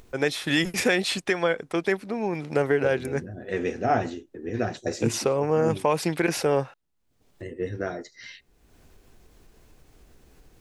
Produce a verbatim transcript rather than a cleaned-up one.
A Netflix a gente tem uma- todo o tempo do mundo, na É verdade, né? verdade, é verdade, é verdade, faz É sentido só uma também. falsa impressão. É verdade.